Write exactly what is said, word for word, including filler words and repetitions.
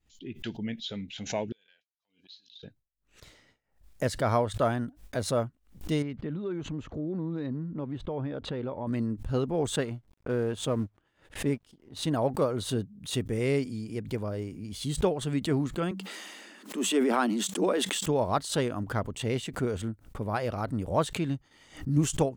et dokument, som, som fagbladet er kommet i besiddelse af. Asger Haustein, altså det, det lyder jo som skruen ude inde, når vi står her og taler om en Padborg-sag, øh, som fik sin afgørelse tilbage i, ja, det var i, i sidste år, så vidt jeg husker, ikke? Du siger, at vi har en historisk stor retssag om cabotagekørsel på vej i retten i Roskilde. Nu står